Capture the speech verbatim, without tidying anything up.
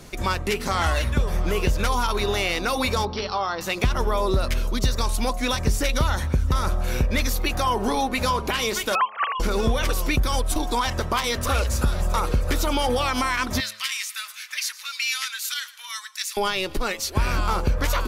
My dick hard. Niggas know how we land, know we gon' get ours. Ain't gotta roll up, we just gon' smoke you like a cigar. Uh, niggas speak on rude, we gon' die and stuff. Whoever speak on two gon' have to buy a tux. Uh, bitch, I'm on Walmart, I'm just buying stuff. They should put me on the surfboard with this Hawaiian punch. Uh, bitch, I